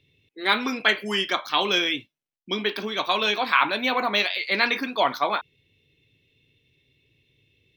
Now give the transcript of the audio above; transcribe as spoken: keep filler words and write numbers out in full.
งั้นมึงไปคุยกับเขาเลยมึงไปคุยกับเขาเลยเขาถามแล้วเนี่ยว่าทำไมไอ้นั่นได้ขึ้นก่อนเขาอ่ะ